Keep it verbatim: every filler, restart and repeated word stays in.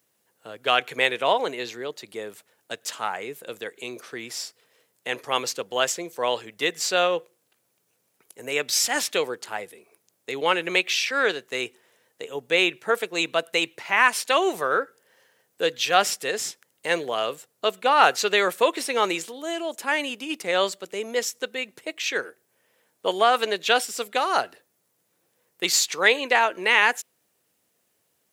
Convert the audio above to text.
Uh, God commanded all in Israel to give a tithe of their increase and promised a blessing for all who did so. And they obsessed over tithing. They wanted to make sure that they, they obeyed perfectly, but they passed over the justice and love of God. So they were focusing on these little tiny details, but they missed the big picture, the love and the justice of God. They strained out gnats